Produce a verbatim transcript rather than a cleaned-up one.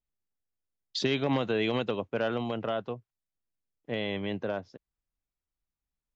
Sí, como te digo, me tocó esperarle un buen rato eh, mientras